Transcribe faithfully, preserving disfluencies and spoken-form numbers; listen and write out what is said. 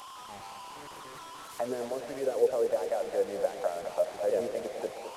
And then once we do that, we'll probably back out and do a new background and stuff. I do think it's